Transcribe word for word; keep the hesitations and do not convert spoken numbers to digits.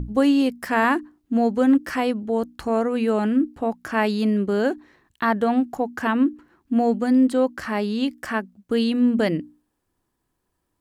बैयिखा मबोनखायबथर यन फखायिनबो आदं खखाम मबोनजखायि खाखबैमबोन।